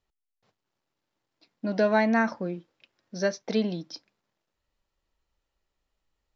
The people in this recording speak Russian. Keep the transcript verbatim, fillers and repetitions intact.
ну давай нахуй застрелить